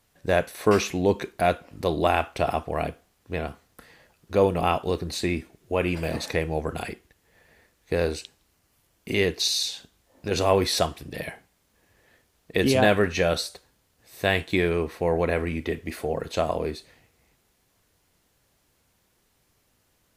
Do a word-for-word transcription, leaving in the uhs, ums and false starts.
that first look at the laptop where I, you know, go into Outlook and see what emails came overnight. Because it's, there's always something there. It's yeah. never just thank you for whatever you did before. It's always,